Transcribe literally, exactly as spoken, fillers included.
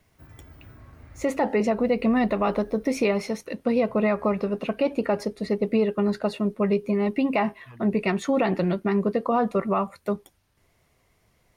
Sestap ei saa kuidagi mööda vaadata tõsiasjast, et Põhja-Korea korduvad raketikatsetused ja piirkonnas kasvanud poliitiline pinge on pigem suurendanud mängude kohal turvaohtu.